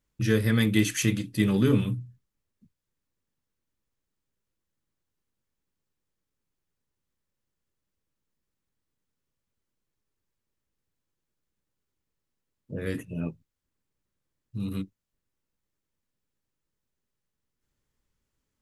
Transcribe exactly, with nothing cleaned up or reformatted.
Hemen geçmişe gittiğin oluyor mu? Evet ya. Hı hı.